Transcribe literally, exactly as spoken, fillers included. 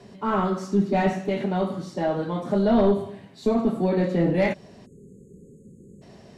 Angst doet juist het tegenovergestelde, want geloof zorgt ervoor dat je recht